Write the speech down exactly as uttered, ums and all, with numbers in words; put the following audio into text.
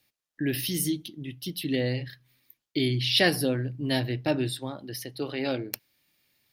Le physique du titulaire, et Chazolles n'avait pas besoin de cette auréole.